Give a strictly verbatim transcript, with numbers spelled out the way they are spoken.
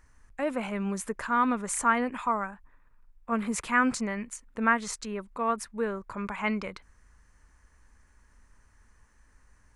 Over him was the calm of a silent horror, on his countenance the majesty of God's will comprehended.